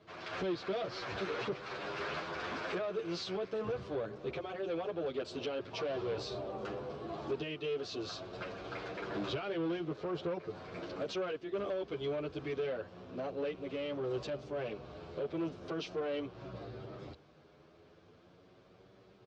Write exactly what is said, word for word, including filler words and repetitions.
faced us. You know, this is what they live for. They come out here, they want to bowl against the Johnny Petraguas, the Dave Davises. And Johnny will leave the first open. That's right. If you're going to open, you want it to be there, not late in the game or the tenth frame. Open the first frame.